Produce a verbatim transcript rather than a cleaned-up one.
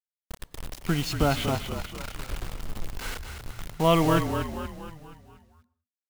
Pretty special. A lot of work.